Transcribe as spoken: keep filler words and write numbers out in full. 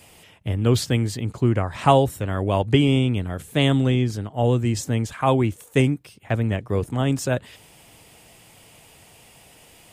And those things include our health and our well-being and our families and all of these things, how we think, having that growth mindset.